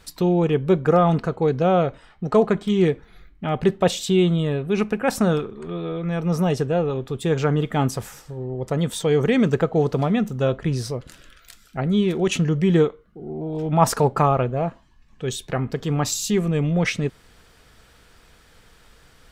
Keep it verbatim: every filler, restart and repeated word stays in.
история, бэкграунд какой, да, у кого какие а, предпочтения. Вы же прекрасно, наверное, знаете, да, вот у тех же американцев, вот они в свое время до какого-то момента, до кризиса, они очень любили маскл-кары, да, то есть прям такие массивные, мощные.